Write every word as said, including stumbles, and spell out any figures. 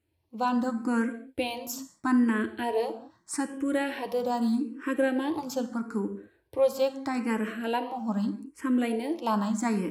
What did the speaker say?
बांधवगढ़, पेंच, पन्ना आरो सतपुड़ा हादोरारि हाग्रामा ओनसोलफोरखौ प्र'जेक्ट टाइगार हालाम महरै सामलायनो लानाय जायो।